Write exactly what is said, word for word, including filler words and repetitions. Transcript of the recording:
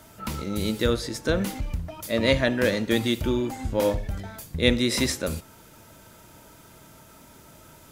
in Intel system and eight hundred twenty-two for A M D system.